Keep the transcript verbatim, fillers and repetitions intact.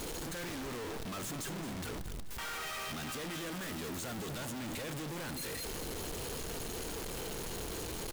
il loro malfunzionamento. Mantienili al meglio usando Dazzling Hair Deodorante.